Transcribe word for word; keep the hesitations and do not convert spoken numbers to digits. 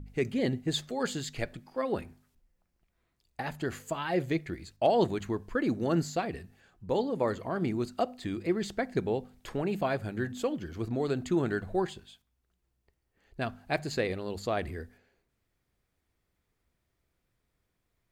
Again, his forces kept growing. After five victories, all of which were pretty one-sided, Bolivar's army was up to a respectable twenty-five hundred soldiers with more than two hundred horses. Now, I have to say, in a little side here,